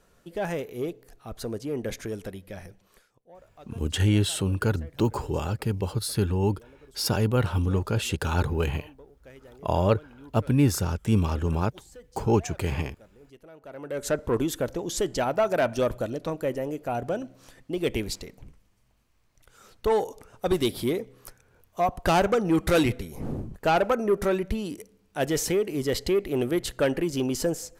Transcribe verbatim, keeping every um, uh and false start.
तरीका है एक, आप समझिए इंडस्ट्रियल तरीका है। और अगर मुझे ये सुनकर दुख हुआ कि बहुत से लोग साइबर हमलों का शिकार हुए हैं और अपनी ज़ाती मालूमात खो चुके हैं। जितना हम कार्बन डाइऑक्साइड प्रोड्यूस करते हैं उससे ज़्यादा अगर एब्जॉर्ब कर लें तो हम कह जाएंगे कार्बन निगेटिव स्टेट। तो अभी देखिए आप carbon neutrality, carbon neutrality as a said is a state in which countries emissions